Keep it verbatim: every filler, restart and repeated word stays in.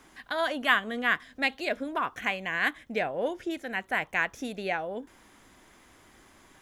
เอออีกอย่างนึงอ่ะแม็กกี้อย่าเพิ่งบอกใครนะเดี๋ยวพี่จะนัดแจกการ์ดทีเดียว